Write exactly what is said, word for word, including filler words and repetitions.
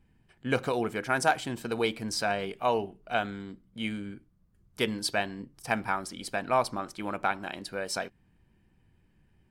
look at all of your transactions for the week and say, oh, um, you didn't spend ten pounds that you spent last month. Do you want to bang that into a, say,